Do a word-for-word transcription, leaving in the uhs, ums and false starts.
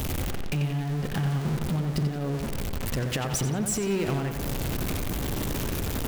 and um, wanted to know if there are jobs in Muncie. I wanted